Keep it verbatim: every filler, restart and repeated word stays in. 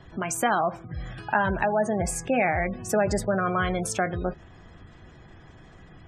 myself, um, I wasn't as scared, so I just went online and started looking.